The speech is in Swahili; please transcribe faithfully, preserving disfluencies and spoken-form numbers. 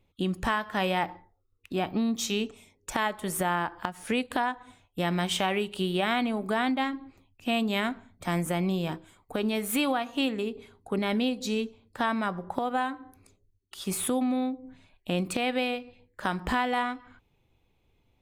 mpaka ya, ya nchi tatu za Afrika ya Mashariki, yaani Uganda, Kenya, Tanzania. Kwenye ziwa hili kuna miji kama Bukoba, Kisumu, Entebbe, Kampala,